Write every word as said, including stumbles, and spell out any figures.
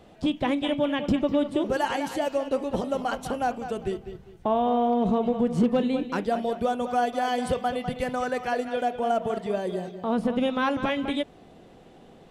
कि काहेंगे रे बोना ठीक कहूछु बोले आइसिया गंध को भलो माछ नागु जदी ओ हम बुझी बोली आज्ञा मधुआनो का आज्ञा आइसो पानी टिके नले काली जोड़ा कोला पड़ जियो आज्ञा ओ सेति में माल पानी टिके